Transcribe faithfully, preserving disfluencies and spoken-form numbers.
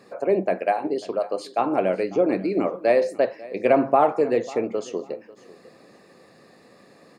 trenta gradi sulla Toscana, la regione di nord-est e gran parte del centro-sud.